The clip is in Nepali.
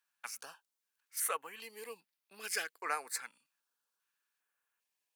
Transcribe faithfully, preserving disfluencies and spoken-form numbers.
हाँस्दा सबैले मेरो मजाक उडाउँछन्।